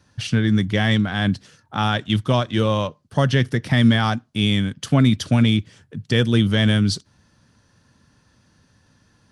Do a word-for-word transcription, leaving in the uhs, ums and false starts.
passionate in the game, and uh, you've got your project that came out in twenty twenty, Deadly Venoms.